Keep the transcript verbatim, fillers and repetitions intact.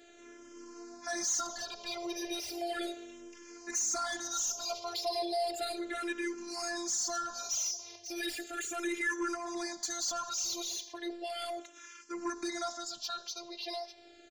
Hey, so good to be with you this morning. Excited to spend the first time in a long time. We're going to do one service. So this is your first Sunday here. We're normally in two services, which is pretty wild. That we're big enough as a church that we can